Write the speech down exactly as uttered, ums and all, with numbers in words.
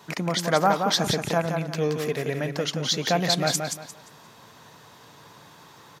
últimos trabajos aceptaron introducir elementos musicales más